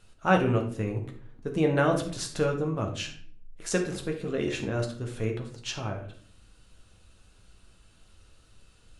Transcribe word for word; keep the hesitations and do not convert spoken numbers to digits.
I do not think that the announcement disturbed them much, except in speculation as to the fate of the child.